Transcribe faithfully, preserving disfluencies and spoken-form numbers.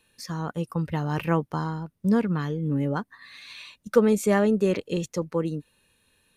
Sa eh, compraba ropa normal, nueva, y comencé a vender esto por internet.